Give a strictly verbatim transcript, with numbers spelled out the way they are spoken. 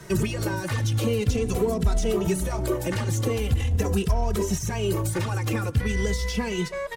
And realize that you can't change the world by changing yourself. And understand that we all just the same. So when I count to three, let's change.